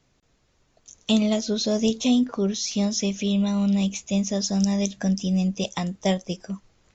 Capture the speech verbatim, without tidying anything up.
En la susodicha incursión se filma una extensa zona del continente antártico.